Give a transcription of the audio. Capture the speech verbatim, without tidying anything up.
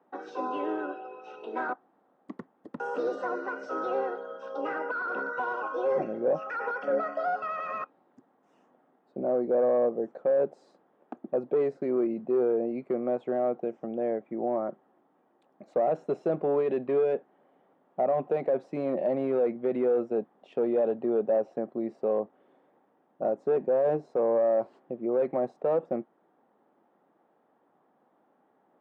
There we go. So now we got all of our cuts. That's basically what you do, and you can mess around with it from there if you want. So that's the simple way to do it. I don't think I've seen any like videos that show you how to do it that simply. So that's it, guys. So uh, if you like my stuff, then